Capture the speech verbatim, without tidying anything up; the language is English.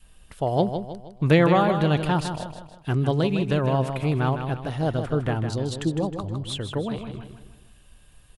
Fall, they arrived in a castle, and the lady thereof came out at the head of her damsels to welcome Sir Gawain.